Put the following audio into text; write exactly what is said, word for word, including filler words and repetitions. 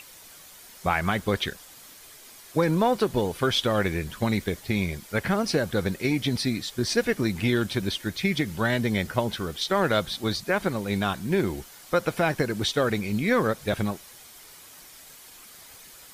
by Mike Butcher. When Multiple first started in twenty fifteen, the concept of an agency specifically geared to the strategic branding and culture of startups was definitely not new, but the fact that it was starting in Europe definitely